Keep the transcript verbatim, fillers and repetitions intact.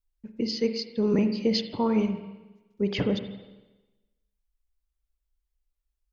f six to make his point, which was